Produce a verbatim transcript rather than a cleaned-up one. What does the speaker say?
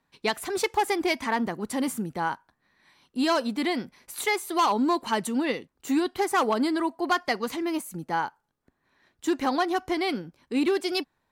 약 삼십 퍼센트에 달한다고 전했습니다. 이어 이들은 스트레스와 업무 과중을 주요 퇴사 원인으로 꼽았다고 설명했습니다. 주 병원협회는 의료진이